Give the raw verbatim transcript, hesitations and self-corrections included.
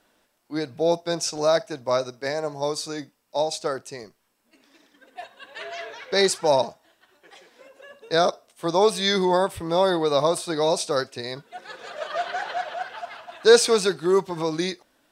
we had both been selected by the Bantam Host League All-Star team. Baseball. Yep. For those of you who aren't familiar with a Host League All-Star team, this was a group of elite